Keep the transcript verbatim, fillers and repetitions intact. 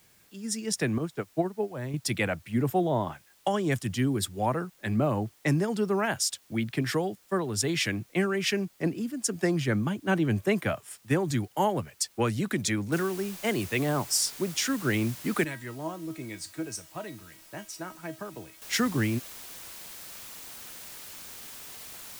Easiest and most affordable way to get a beautiful lawn. All you have to do is water and mow, and they'll do the rest. Weed control, fertilization, aeration, and even some things you might not even think of. They'll do all of it, while you can do literally anything else. With TruGreen, you can have your lawn looking as good as a putting green. That's not hyperbole. TruGreen